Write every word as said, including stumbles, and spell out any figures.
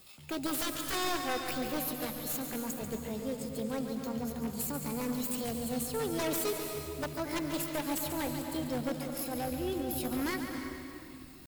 Que des acteurs privés superpuissants commencent à se déployer et qui témoignent d'une tendance grandissante à l'industrialisation. Il y a aussi des programmes d'exploration habitée de retour sur la Lune ou sur Mars.